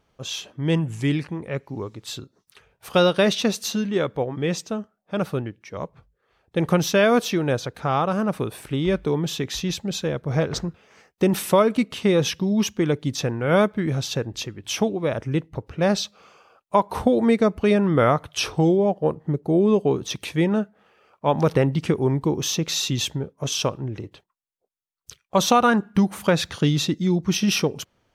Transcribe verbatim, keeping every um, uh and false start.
Men hvilken agurketid? Fredericias tidligere borgmester, han har fået nyt job. Den konservative Naser Khader, han har fået flere dumme sexismesager på halsen. Den folkekære skuespiller Gita Nørby har sat en T V to-vært lidt på plads. Og komiker Brian Mørk toger rundt med gode råd til kvinder om, hvordan de kan undgå sexisme og sådan lidt. Og så er der en dugfrisk krise i oppositions.